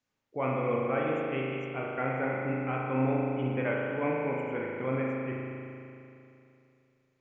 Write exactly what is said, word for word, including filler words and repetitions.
Cuando los rayos X alcanzan un átomo, interactúan con sus electrones.